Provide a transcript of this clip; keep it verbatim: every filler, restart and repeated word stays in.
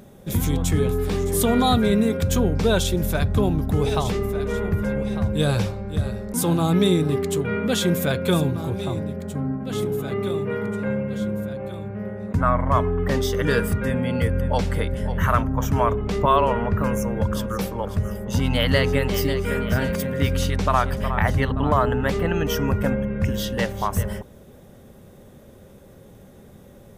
الفيتور تسونامي نكتو باش ينفعكم كوحة ياه تسونامي نكتو باش ينفعكم كوحة انا الراب كنشعلوه في دو مينوت اوكي نحرم كوشمار بارول ما كنزوقش بالفلو جيني على كانتي غنكتب ليك شي تراك عادي البلان ما كنمنش وما كنبدلش لي فاس